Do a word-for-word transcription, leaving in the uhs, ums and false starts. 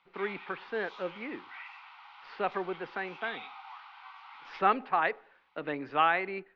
three percent of you suffer with the same thing. Some type of anxiety,